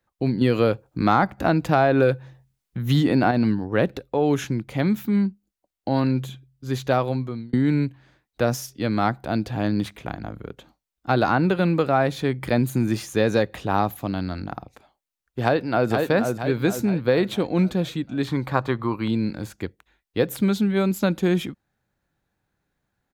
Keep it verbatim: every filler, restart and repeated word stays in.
um ihre Marktanteile wie in einem Red Ocean kämpfen und sich darum bemühen, dass ihr Marktanteil nicht kleiner wird. Alle anderen Bereiche grenzen sich sehr, sehr klar voneinander ab. Wir halten also halten, fest, also, wir halten, wissen, halten, welche halten, unterschiedlichen Kategorien es gibt. Jetzt müssen wir uns natürlich